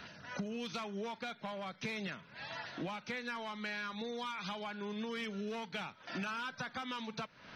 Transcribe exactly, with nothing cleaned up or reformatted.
kuuza uoga kwa Wakenya. Wakenya wameamua hawanunui uoga, na hata kama muta